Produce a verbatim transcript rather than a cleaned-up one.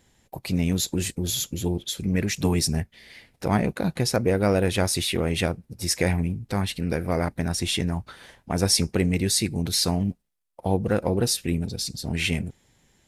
Que nem os, os, os, os outros primeiros dois, né? Então aí eu quero quer saber, a galera já assistiu aí, já disse que é ruim, então acho que não deve valer a pena assistir, não. Mas assim, o primeiro e o segundo são obra, obras-primas, assim, são gêmeos.